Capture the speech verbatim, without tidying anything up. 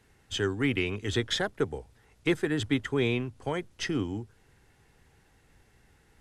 So reading is acceptable if it is between zero point two